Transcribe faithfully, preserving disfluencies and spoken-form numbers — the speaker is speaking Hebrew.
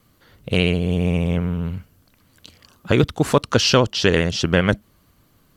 היו תקופות קשות ש, שבאמת